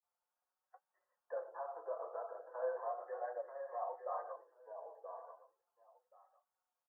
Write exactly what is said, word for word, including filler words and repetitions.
Das passende Ersatzteil haben wir leider nicht mehr auf Lager.